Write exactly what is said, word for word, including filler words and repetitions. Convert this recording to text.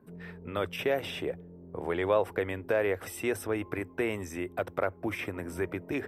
но чаще выливал в комментариях все свои претензии от пропущенных запятых